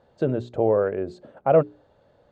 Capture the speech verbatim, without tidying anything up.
in this tour is, I don't